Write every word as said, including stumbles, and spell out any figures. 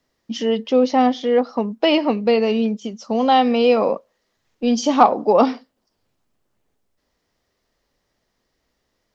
只就像是很背很背的运气，从来没有运气好过。